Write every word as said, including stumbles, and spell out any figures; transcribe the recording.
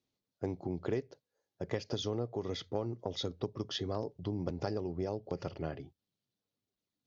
En concret, aquesta zona correspon al sector proximal d'un ventall al·luvial quaternari.